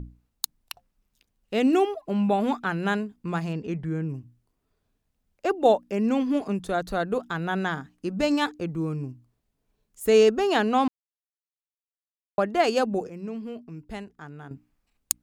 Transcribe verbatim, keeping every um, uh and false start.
Enum mbɔho anan ma hɛn aduonu. Ebɔ enum ho ntoatoado anan a ebenya aduonu. Sɛ yebenya nɔm wɔ dɛ yɛbɔ enum ho mpɛn anan.